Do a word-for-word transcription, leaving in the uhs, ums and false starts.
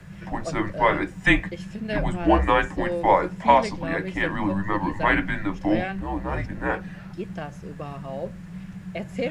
point seven five. I think it was nineteen point five. Possibly. I can't really remember. It might have been the Volt. No, not even that. Geht das überhaupt? Erzähl